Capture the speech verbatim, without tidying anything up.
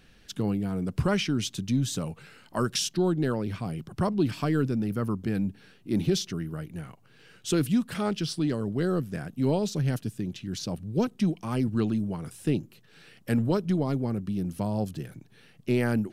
going on, and the pressures to do so are extraordinarily high, probably higher than they've ever been in history right now. So if you consciously are aware of that, you also have to think to yourself, what do I really want to think? And what do I want to be involved in? And